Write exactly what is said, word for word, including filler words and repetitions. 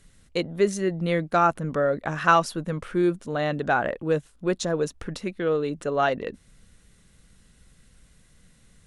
It visited near Gothenburg a house with improved land about it, with which I was particularly delighted.